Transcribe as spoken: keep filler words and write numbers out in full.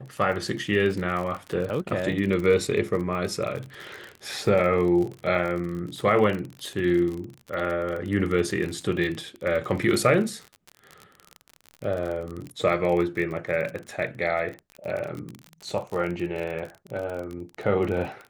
five or six years now after okay. after university from my side. So um, so I went to uh, university and studied uh, computer science. Um, so I've always been like a, a tech guy, um, software engineer, um, coder,